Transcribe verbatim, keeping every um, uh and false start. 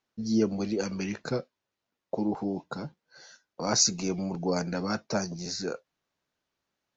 muri Amerika kuruhuka, abasigaye mu Rwanda batangiza